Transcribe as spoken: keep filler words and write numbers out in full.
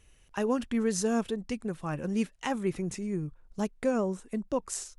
I want to be reserved and dignified and leave everything to you, like girls in books.